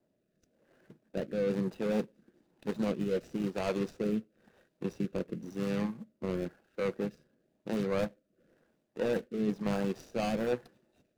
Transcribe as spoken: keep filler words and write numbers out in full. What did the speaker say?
that goes into it. There's no E S Cs, obviously. Let's see if I could zoom or focus. Anyway, there is my solder